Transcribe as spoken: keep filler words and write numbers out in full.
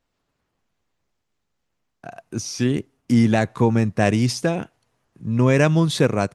Sí, y la comentarista no era Montserrat